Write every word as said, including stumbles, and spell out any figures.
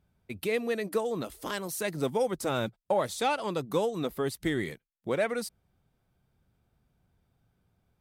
a game-winning goal in the final seconds of overtime, or a shot on the goal in the first period. Whatever the